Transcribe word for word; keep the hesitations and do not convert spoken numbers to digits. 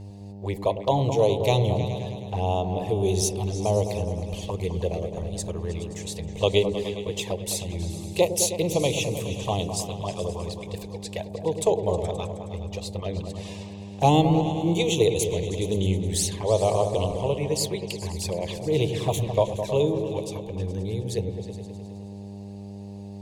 We've got Andre Gagnon, um, who is an American plugin developer. He's got a really interesting plugin which helps you get information from clients that might otherwise be difficult to get. But we'll talk more about that in just a moment. Um, usually at this point we do the news. However, I've been on holiday this week, and so I really haven't got a clue what's happened in the news in